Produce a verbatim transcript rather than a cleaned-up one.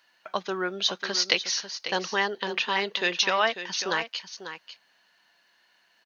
of the room's acoustics than when I'm trying to enjoy a snack.